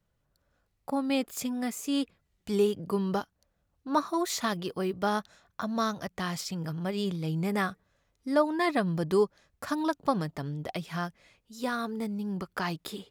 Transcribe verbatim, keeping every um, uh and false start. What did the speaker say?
ꯀꯣꯃꯦꯠꯁꯤꯡ ꯑꯁꯤ ꯄ꯭ꯂꯦꯒꯒꯨꯝꯕ ꯃꯍꯧꯁꯥꯒꯤ ꯑꯣꯏꯕ ꯑꯃꯥꯡ ꯑꯇꯥꯁꯤꯡꯒ ꯃꯔꯤ ꯂꯩꯅꯅ ꯂꯧꯅꯔꯝꯕꯗꯨ ꯈꯪꯂꯛꯄ ꯃꯇꯝꯗ ꯑꯩꯍꯥꯛ ꯌꯥꯝꯅ ꯅꯤꯡꯕ ꯀꯥꯏꯈꯤ ꯫